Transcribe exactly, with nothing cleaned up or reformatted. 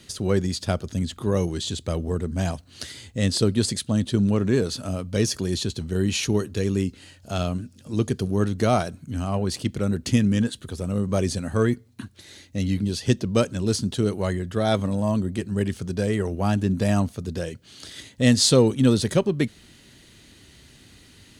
It's the way these type of things grow is just by word of mouth. And so just explain to them what it is. Uh, basically, it's just a very short daily um, look at the Word of God. You know, I always keep it under ten minutes because I know everybody's in a hurry. And you can just hit the button and listen to it while you're driving along or getting ready for the day or winding down for the day. And so, you know, there's a couple of big